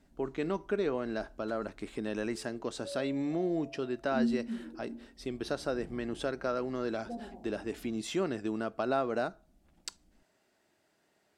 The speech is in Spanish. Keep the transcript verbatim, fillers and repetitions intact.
porque no creo en las palabras que generalizan cosas. Hay mucho detalle. Hay, si empezás a desmenuzar cada una de las, de las definiciones de una palabra,